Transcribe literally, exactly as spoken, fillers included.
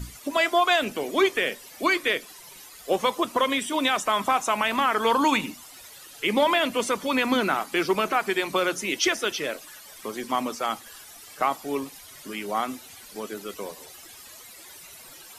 Cum e momentul? Uite, uite! O făcut promisiunea asta în fața mai marilor lui. E momentul să pune mâna pe jumătate de împărăție. Ce să cer? Și-a zis mama sa, capul lui Ioan Botezătorul.